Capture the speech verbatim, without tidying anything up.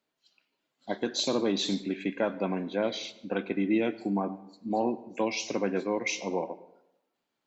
Aquest servei simplificat de menjars requeriria com a molt dos treballadors a bord.